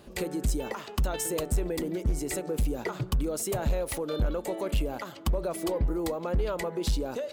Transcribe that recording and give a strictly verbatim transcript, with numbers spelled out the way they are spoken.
Kejitia, tax at Temen is a Sebefia. The Osea hair for no Kokotria, Boga for Brew, Amania Mabishia.